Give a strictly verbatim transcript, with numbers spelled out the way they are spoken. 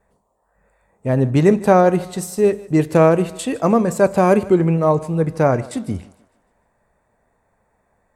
Yani bilim tarihçisi bir tarihçi ama mesela tarih bölümünün altında bir tarihçi değil.